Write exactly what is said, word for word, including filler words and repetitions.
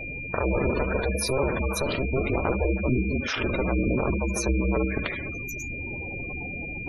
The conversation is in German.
Interpretation tatsächlich mittlerweile in die Schritte an die Anwendung.